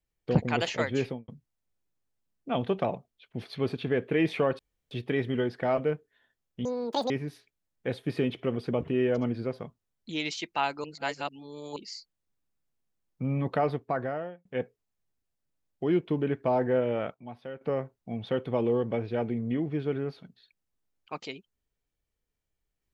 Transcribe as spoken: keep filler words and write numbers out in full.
Então, como cada você, short. Às vezes são... Não, total. Tipo, se você tiver três shorts de três milhões cada, em hum, meses é suficiente para você bater a monetização. E eles te pagam mais amores. No caso, pagar é... O YouTube ele paga uma certa, um certo valor baseado em mil visualizações. Ok.